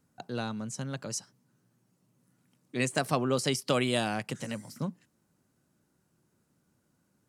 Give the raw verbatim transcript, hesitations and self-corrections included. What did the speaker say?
la manzana en la cabeza. En esta fabulosa historia que tenemos, ¿no?